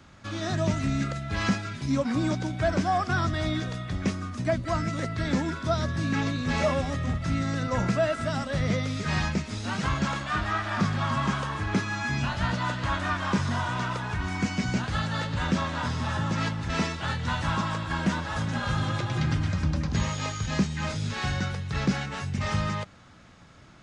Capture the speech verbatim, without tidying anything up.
Quiero ir, Dios mío, tú perdóname, que cuando esté junto a ti yo tus pies los besaré. La, la, la, la, la, la, la. La, la, la, la, la, la, la. La, la, la, la, la, la, la. La, la, la, la, la, la.